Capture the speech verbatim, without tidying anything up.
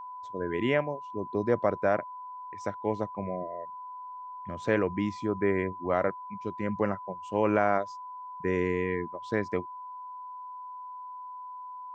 o deberíamos los dos de apartar esas cosas como, no sé, los vicios de jugar mucho tiempo en las consolas, de, no sé, de